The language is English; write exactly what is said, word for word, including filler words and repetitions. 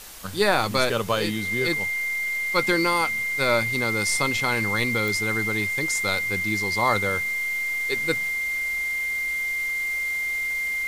Yeah, you but just gotta buy it, a used vehicle. It, but they're not the you know the sunshine and rainbows that everybody thinks that the diesels are. They're it, the